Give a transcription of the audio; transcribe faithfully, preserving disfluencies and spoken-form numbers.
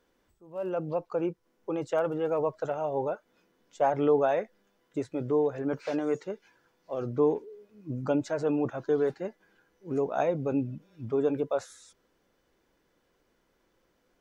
सुबह लगभग करीब पौने चार बजे का वक्त रहा होगा। चार लोग आए जिसमें दो हेलमेट पहने हुए थे और दो गमछा से मुंह ढके हुए थे। वो लोग आए, दो जन के पास